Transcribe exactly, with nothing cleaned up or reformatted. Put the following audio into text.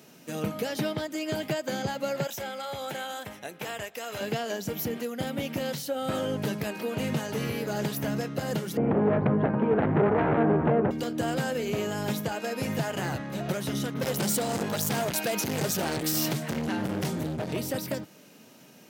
Jo el que jo mantinc el català per Barcelona, encara que a vegades em senti una mica sol, que Cancún i Maldives està bé per uns dies, uns esquives tota la vida està bé Bizarrap, però jo soc més de sol, passar els pets i els lacs. I saps que